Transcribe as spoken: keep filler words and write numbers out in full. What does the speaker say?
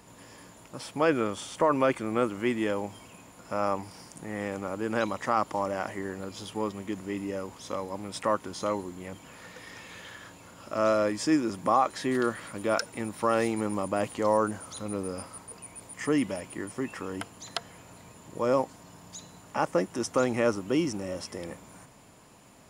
I made a, started making another video, um, and I didn't have my tripod out here, and it just wasn't a good video, so I'm going to start this over again. Uh, you see this box here I got in frame in my backyard under the tree back here, the fruit tree. Well, I think this thing has a bee's nest in it.